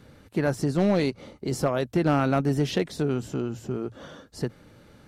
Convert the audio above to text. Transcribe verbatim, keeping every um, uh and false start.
la saison et, et ça aurait été l'un, l'un des échecs, ce, ce, ce, cette